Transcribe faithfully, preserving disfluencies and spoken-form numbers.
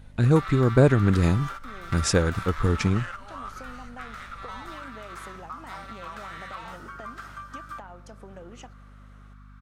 I hope you are better, madame, I said, approaching.